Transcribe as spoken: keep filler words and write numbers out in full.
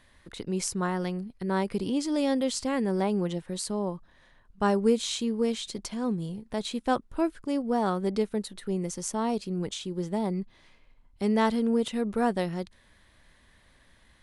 looked at me smiling, and I could easily understand the language of her soul, by which she wished to tell me that she felt perfectly well the difference between the society in which she was then and that in which her brother had.